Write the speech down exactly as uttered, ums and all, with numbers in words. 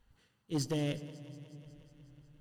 is that